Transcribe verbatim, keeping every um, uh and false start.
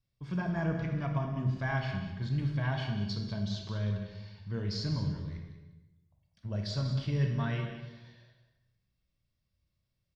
But for that matter, picking up on new fashion, because new fashion would sometimes spread very similarly. Like some kid might